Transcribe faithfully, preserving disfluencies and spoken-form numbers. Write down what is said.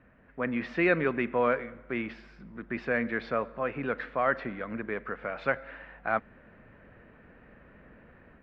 When you see him, you'll be boy, be be saying to yourself, boy, he looks far too young to be a professor. Um,